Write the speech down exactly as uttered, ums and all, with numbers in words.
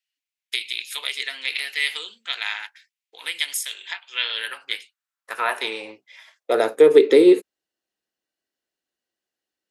chị chị có vẻ chị đang nghĩ theo hướng gọi là quản lý nhân sự hát rờ rồi đúng không chị? Thật ra thì gọi là cái vị trí